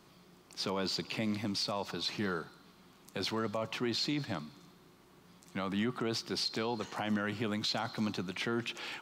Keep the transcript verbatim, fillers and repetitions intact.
So as the King himself is here, as we're about to receive him, you know, the Eucharist is still the primary healing sacrament of the church.